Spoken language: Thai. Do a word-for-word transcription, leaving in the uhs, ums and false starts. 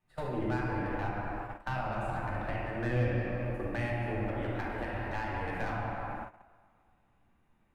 โชคดีมากเลยนะครับถ้าเรารักษากันแต่เนิ่นๆคุณแม่คุณก็มีโอกาสที่จะหายได้เลยนะครับ